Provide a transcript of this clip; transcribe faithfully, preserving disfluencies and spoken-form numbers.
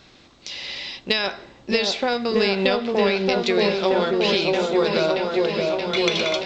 Now, there's probably no point in doing O R P for the